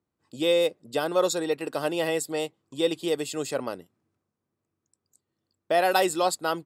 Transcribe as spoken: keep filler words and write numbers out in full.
ये जानवरों से रिलेटेड कहानियां हैं इसमें। ये लिखी है विष्णु शर्मा ने। पैराडाइज लॉस्ट नाम